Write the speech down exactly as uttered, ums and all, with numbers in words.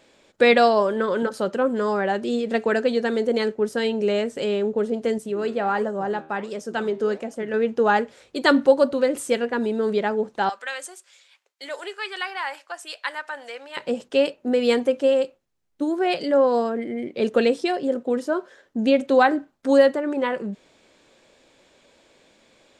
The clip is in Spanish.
Pero no, nosotros no, ¿verdad? Y recuerdo que yo también tenía el curso de inglés, eh, un curso intensivo y llevaba los dos a la par y eso también tuve que hacerlo virtual y tampoco tuve el cierre que a mí me hubiera gustado. Pero a veces lo único que yo le agradezco así a la pandemia es que mediante que tuve lo, el colegio y el curso virtual pude terminar